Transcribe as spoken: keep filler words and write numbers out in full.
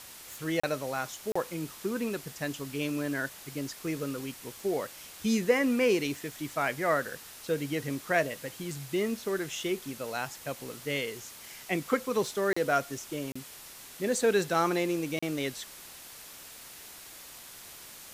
three out of the last four, including the potential game winner against Cleveland the week before. He then made a fifty-five yarder, so to give him credit, but he's been sort of shaky the last couple of days. And quick little story about this game. Minnesota's dominating the game. They had